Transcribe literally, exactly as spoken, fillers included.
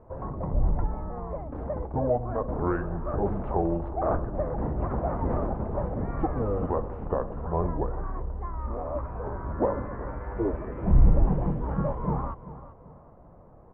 The one that brings untold agony to all that stands my way. Well, all.